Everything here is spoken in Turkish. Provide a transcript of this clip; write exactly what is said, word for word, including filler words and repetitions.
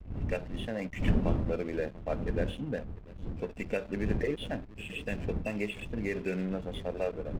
Dikkatliysen en küçük farkları bile fark edersin de çok dikkatli biri değilsen iş işten çoktan geçmiştir, geri dönülmez hasarlar veren